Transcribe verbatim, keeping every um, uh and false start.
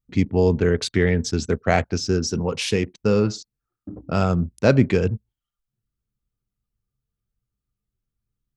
people, their experiences, their practices, and what shaped those. Um, that'd be good.